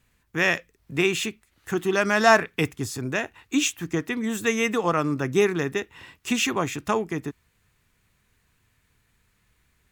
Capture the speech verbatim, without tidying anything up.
ve değişik kötülemeler etkisinde iç tüketim yüzde yedi oranında geriledi. Kişi başı tavuk eti